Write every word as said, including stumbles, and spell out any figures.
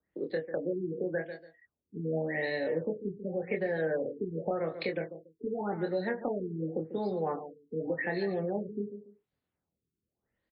وتستخدمي كده وتكتب هو كده في مقارب كده في عبد الوهاب وأم كلثوم وعبد الحليم والناس دي.